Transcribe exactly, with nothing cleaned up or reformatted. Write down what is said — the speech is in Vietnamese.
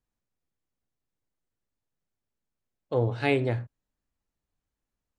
Ồ, hay nha.